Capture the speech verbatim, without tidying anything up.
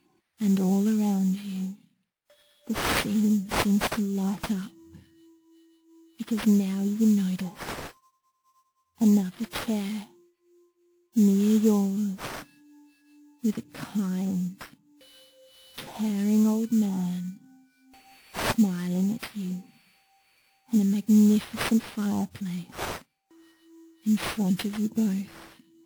and all around you the scene seems to light up, because now you notice another chair near yours with a kind, caring old man smiling at you, and a magnificent fireplace in front of you both.